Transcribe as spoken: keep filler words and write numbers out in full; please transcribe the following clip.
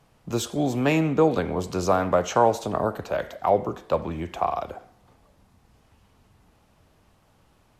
The school's main building was designed by Charleston architect Albert W. Todd.